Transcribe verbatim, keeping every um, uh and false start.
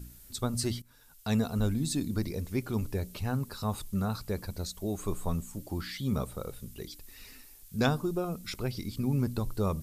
zwanzig eine Analyse über die Entwicklung der Kernkraft nach der Katastrophe von Fukushima veröffentlicht. Darüber spreche ich nun mit Doktor